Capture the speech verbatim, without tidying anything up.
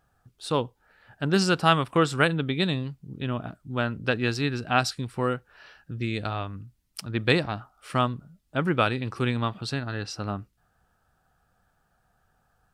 So, and this is a time, of course, right in the beginning, you know, when that Yazid is asking for the um, the bay'ah from everybody, including Imam Hussein alayhi salam.